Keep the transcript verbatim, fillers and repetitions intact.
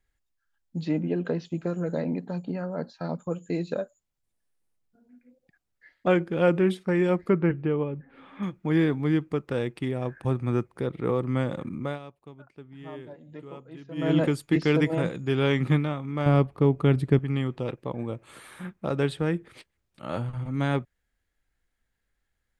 JBL का speaker लगाएंगे ताकि आवाज साफ और तेज आए। आग- आदर्श भाई, आपका धन्यवाद। मुझे मुझे पता है कि आप बहुत मदद कर रहे हो, और मैं मैं आपका मतलब हाँ ये भाई जो देखो, आप इस समय जेबीएल ना, का इस स्पीकर दिखा समय दिलाएंगे ना, मैं आपका वो कर्ज कभी नहीं उतार पाऊंगा। आदर्श भाई, अ, मैं